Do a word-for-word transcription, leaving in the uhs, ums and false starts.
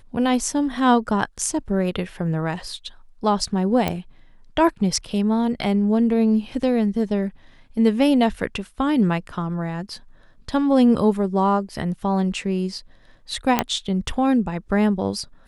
when I somehow got separated from the rest, lost my way, darkness came on, and wandering hither and thither in the vain effort to find my comrades, tumbling over logs and fallen trees, scratched and torn by brambles,